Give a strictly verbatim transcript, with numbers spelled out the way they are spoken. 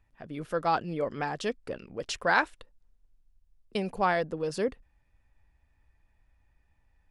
Have you forgotten your magic and witchcraft?" inquired the wizard.